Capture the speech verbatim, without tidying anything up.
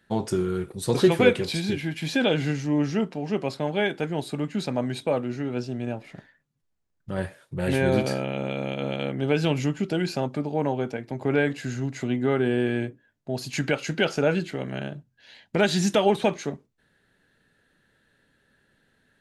te Parce concentrer, qu'en tu vois, fait, tu sais, captiver. tu, tu sais, là, je joue au jeu pour jouer. Parce qu'en vrai, t'as vu, en solo queue, ça m'amuse pas. Le jeu, vas-y, il m'énerve. Tu vois. Ouais, bah Mais, je me doute. euh... mais vas-y, en duo queue, t'as vu, c'est un peu drôle en vrai. T'es avec ton collègue, tu joues, tu rigoles et. Bon, si tu perds, tu perds, c'est la vie, tu vois. Mais, mais là, j'hésite à roll swap, tu vois.